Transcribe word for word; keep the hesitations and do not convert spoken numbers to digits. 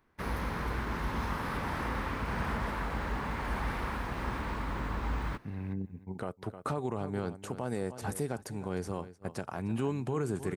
음, 그러니까 독학으로 하면 초반에 자세 같은 거에서 살짝 안 좋은 버릇을 들이게